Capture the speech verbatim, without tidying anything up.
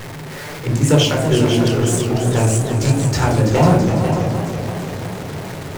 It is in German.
In dieser Stadt ist das digitale Lernen